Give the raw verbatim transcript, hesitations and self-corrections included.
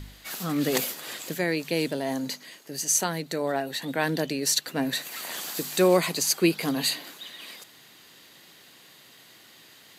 On the, the very gable end, there was a side door out, and Grandaddy used to come out. The door had a squeak on it.